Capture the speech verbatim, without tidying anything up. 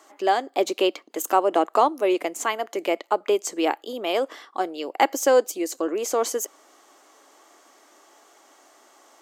learn educate discover dot com, where you can sign up to get updates via email on new episodes, useful resources,